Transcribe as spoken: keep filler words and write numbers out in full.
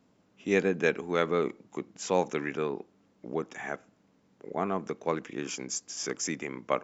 He added that whoever could solve the riddle would have one of the qualifications to succeed him, but